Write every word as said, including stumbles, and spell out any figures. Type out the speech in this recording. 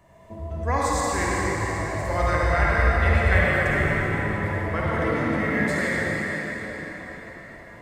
Process training for that matter any kind of training by putting ingredients like